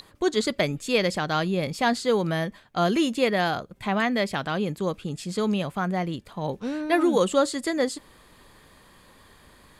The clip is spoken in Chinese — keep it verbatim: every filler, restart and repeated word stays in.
不只是本届的小导演，像是我们呃历届的台湾的小导演作品，其实我们有放在里头。嗯、那如果说是真的是